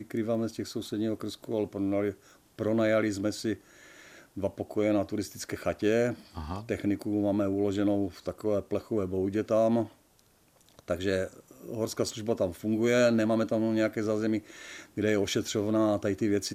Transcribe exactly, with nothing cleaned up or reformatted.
Vykrýváme z těch sousedních okrsků, ale pronajali, pronajali jsme si dva pokoje na turistické chatě. Aha. Techniku máme uloženou v takové plechové boudě tam, takže horská služba tam funguje, nemáme tam nějaké zázemí, kde je ošetřovna a tady ty věci.